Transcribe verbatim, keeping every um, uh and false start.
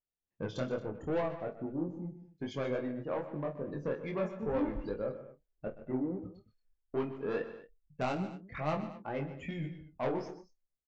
Er stand da vom Tor, hat gerufen, Til Schweiger hat ihm nicht aufgemacht, dann ist er übers Tor geklettert, hat gerufen und äh, dann kam ein Typ aus